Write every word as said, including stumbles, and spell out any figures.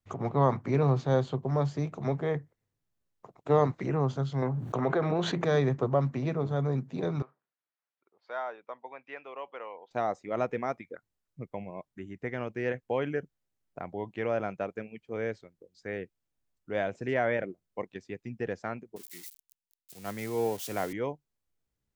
¿Cómo que vampiros? O sea, eso como así, ¿cómo que, cómo que vampiros? O sea, eso- ¿cómo que música y después vampiros? O sea, no entiendo. O sea, yo tampoco entiendo, bro, pero, o sea, así va la temática. Como dijiste que no te diera spoiler, tampoco quiero adelantarte mucho de eso. Entonces, lo ideal sería verla, porque sí está interesante, porque un amigo se la vio